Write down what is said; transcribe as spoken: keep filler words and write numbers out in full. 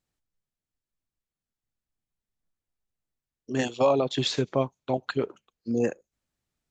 Mais voilà, tu sais pas. Donc, euh, mais